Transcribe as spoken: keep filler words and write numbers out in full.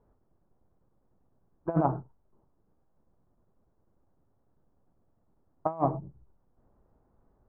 جدع. اه.